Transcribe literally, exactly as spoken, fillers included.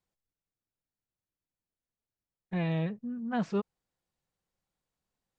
呃，那时候